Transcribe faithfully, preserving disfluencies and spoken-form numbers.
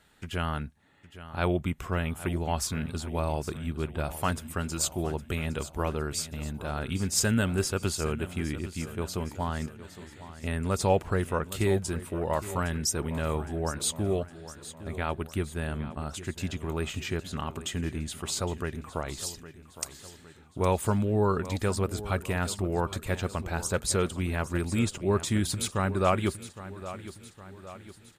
John, I will be praying for you, Lawson, as well, that you would uh, find some friends at school, a band of brothers, and uh, even send them this episode if you if you feel so inclined. And let's all pray for our kids and for our friends that we know who are in school, that God would give them uh, strategic relationships and opportunities for celebrating Christ. Well, for more details about this podcast or to catch up on past episodes we have released or to subscribe to the audio